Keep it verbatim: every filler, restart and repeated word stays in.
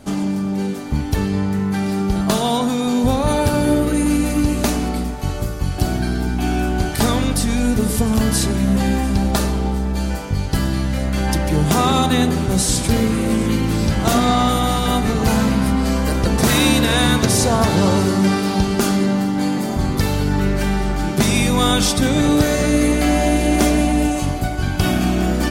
All who are weak, come to the fountain. Dip your heart in the stream of life. Let the pain and the sorrow be washed away.